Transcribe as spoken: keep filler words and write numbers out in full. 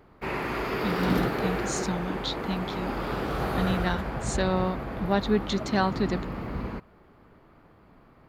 Mhm. Thank you so much. Thank you, Anila. So, what would you tell to the